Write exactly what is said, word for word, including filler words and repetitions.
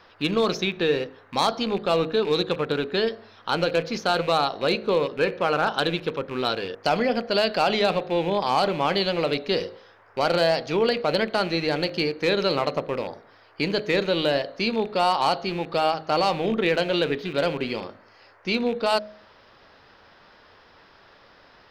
இன்னொரு சீட்டு மதிமுகவுக்கு ஒதுக்கப்பட்டிருக்கு. அந்த கட்சி சார்பா வைகோ வேட்பாளரா அறிவிக்கப்பட்டுள்ளாரு. தமிழகத்துல காலியாக போகும் ஆறு மாநிலங்களவைக்கு வர்ற ஜூலை பதினெட்டாம் தேதி அன்னைக்கு தேர்தல் நடத்தப்படும். இந்த தேர்தலில் திமுக அதிமுக தலா மூன்று இடங்கள்ல வெற்றி பெற முடியும். திமுக